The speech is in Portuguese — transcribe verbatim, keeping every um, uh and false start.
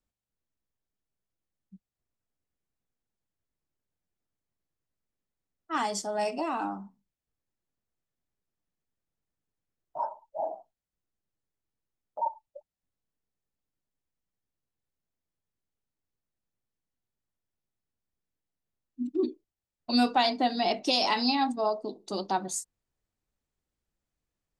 Ah, isso é legal. O meu pai também, é porque a minha avó, que eu tô- tava